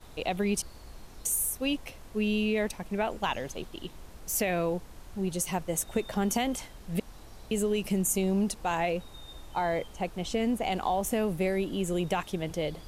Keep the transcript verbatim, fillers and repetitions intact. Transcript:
Every t- this week, we are talking about ladder safety. So we just have this quick content, easily consumed by our technicians and also very easily documented